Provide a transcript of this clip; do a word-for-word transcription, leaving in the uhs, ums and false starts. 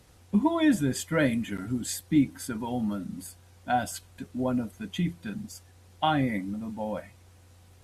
"Who is this stranger who speaks of omens?" asked one of the chieftains, eyeing the boy.